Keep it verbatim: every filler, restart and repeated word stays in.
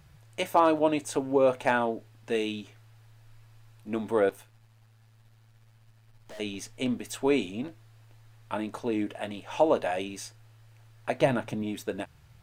if I wanted to work out the number of days in between and include any holidays, again I can use the net